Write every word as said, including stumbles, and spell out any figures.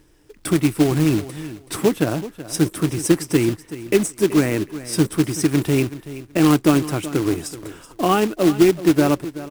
twenty fourteen, Twitter since twenty sixteen, Instagram since twenty seventeen, and I don't touch the rest. I'm a web developer